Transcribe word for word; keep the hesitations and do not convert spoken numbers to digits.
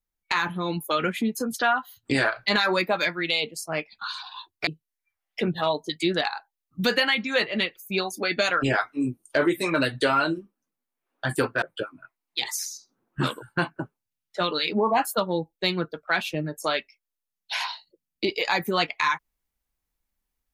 at-home photo shoots and stuff. Yeah. And I wake up every day just like, oh, I'm compelled to do that. But then I do it and it feels way better. Yeah. Everything that I've done, I feel better done that. Yes. Totally. Totally. Well, that's the whole thing with depression. It's like, it, I feel like act